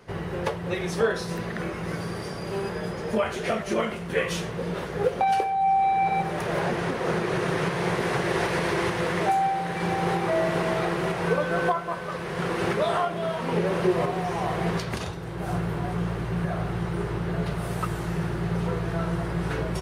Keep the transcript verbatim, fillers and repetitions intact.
Ladies first. Why don't you come join me, bitch?